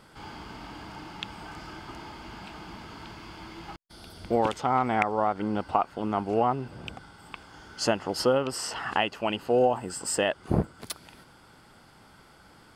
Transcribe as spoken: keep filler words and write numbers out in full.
Waratah now arriving to platform number one. Central service, A twenty-four is the set.